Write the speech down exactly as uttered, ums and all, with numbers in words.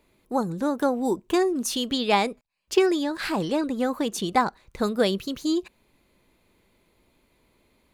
网络购物更趋必然，这里有海量的优惠渠道，通过 A P P